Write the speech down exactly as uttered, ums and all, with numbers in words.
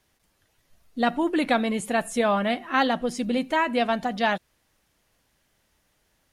La pubblica amministrazione ha la possibilità di avvantaggiarsi